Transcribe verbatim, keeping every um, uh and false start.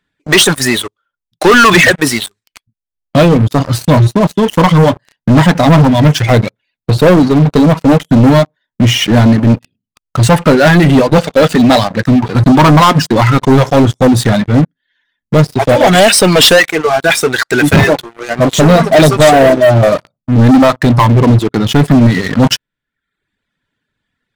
بيشتم في زيزو، كله بيحب زيزو. ايوه صح. اصل اصل بصراحه هو من ناحيه عمل هو ما عملش حاجه، بس هو زي ما بكلمك في نقطه ان هو مش يعني بن... كصفقه للاهلي هي اضافه قويه في الملعب، لكن لكن بره الملعب مش تبقى حاجه قويه خالص خالص يعني فاهم. بس طبعا هيحصل مشاكل وهتحصل اختلافات ويعني خلينا اسالك بقى على بما ان بقى كنت عن بيراميدز وكده، شايف ان ماتش